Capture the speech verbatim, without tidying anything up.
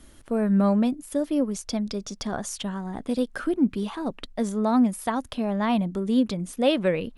For a moment, Sylvia was tempted to tell Estralla that it couldn't be helped as long as South Carolina believed in slavery.